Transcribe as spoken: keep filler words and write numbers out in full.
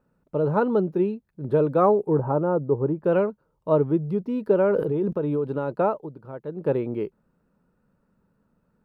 प्रधानमंत्री जलगांव उढ़ाना दोहरीकरण और विद्युतीकरण रेल परियोजना का उद्घाटन करेंगे।